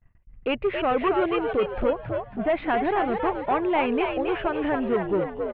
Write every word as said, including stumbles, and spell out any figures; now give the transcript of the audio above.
এটি সর্বজনীন তথ্য যা সাধারণত অনলাইনে অনুসন্ধানযোগ্য।